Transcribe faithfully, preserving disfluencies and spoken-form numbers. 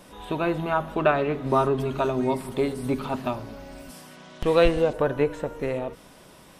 So guys मैं आपको direct बारूद निकाला हुआ फुटेज दिखाता हूँ। सो गाइज यहाँ पर देख सकते हैं आप